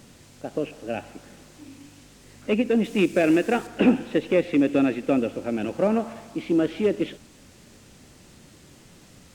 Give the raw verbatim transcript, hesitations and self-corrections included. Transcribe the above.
καθώς γράφει. Έχει τονιστεί υπέρμετρα, σε σχέση με το αναζητώντας το χαμένο χρόνο, η σημασία της